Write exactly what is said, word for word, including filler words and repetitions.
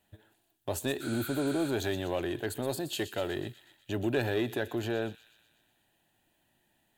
vlastně, když jsme to video zveřejňovali, tak jsme vlastně čekali, že bude hejt, jakože